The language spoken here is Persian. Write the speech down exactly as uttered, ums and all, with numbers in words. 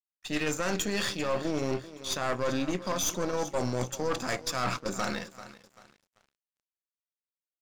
پیرزن توی خیابون شلوار لیپاش کنه و با موتور تک چرخ بزنه.